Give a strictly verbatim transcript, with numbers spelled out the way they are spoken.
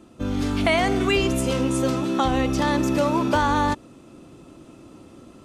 And we've seen some hard times go by.